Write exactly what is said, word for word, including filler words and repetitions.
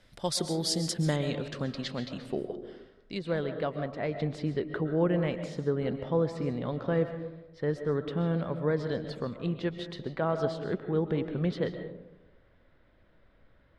possible since May of twenty twenty-four. The Israeli government agency that coordinates civilian policy in the enclave says the return of residents from Egypt to the Gaza Strip will be permitted.